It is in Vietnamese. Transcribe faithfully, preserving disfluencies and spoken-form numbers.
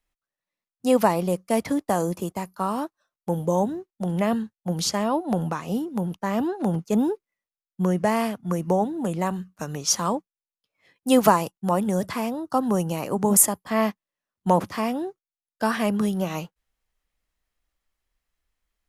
Như vậy liệt kê thứ tự thì ta có mùng bốn, mùng năm, mùng sáu, mùng bảy, mùng tám, mùng chín, mười ba, mười bốn, mười lăm và mười sáu. Như vậy, mỗi nửa tháng có mười ngày Uposatha, một tháng có hai mươi ngày.